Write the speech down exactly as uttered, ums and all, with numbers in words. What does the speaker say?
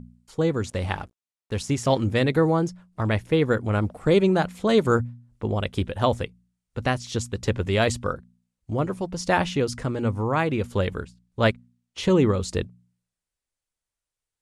flavors they have. Their sea salt and vinegar ones are my favorite when I'm craving that flavor but want to keep it healthy. But that's just the tip of the iceberg. Wonderful pistachios come in a variety of flavors, like chili roasted,